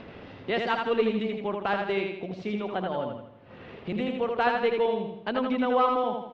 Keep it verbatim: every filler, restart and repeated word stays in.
Yes, actually, hindi importante kung sino ka noon. Hindi importante kung anong ginawa mo.